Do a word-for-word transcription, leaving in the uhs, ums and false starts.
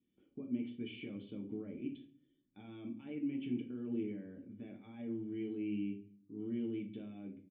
what makes this show so great. Um, I had mentioned earlier that I really, really dug